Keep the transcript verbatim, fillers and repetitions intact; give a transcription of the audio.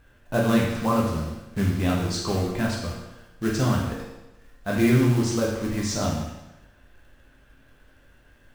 At length one of them, whom the others called Caspar, retired, and the Earl was left with his son.